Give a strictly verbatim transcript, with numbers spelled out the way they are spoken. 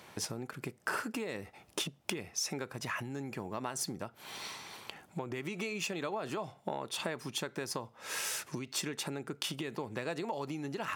에서는 그렇게 크게 깊게 생각하지 않는 경우가 많습니다. 뭐 내비게이션이라고 하죠. 어, 차에 부착돼서 위치를 찾는 그 기계도 내가 지금 어디 있는지를